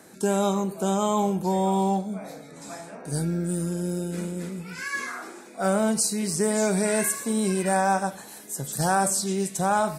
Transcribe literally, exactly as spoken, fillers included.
tão, tão bom pra mim. Antes de eu respirar, sopraste tua